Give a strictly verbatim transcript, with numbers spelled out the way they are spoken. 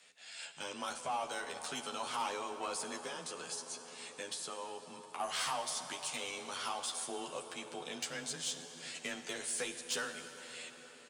And my father in Cleveland, Ohio was an evangelist. And so our house became a house full of people in transition in their faith journey.